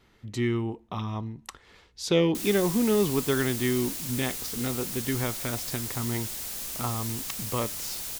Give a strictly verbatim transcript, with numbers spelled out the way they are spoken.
do. Um, so, you know, who knows what they're going to do next. I know that they do have Fast ten coming, um, but